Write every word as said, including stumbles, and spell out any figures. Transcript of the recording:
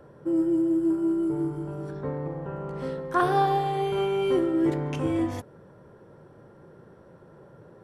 I would give